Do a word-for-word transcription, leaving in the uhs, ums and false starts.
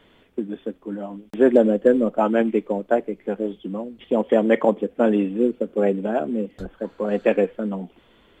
c'est de cette couleur-là. Les îles de la Madeleine ont quand même des contacts avec le reste du monde. Si on fermait complètement les îles, ça pourrait être vert, mais ça ne serait pas intéressant non plus.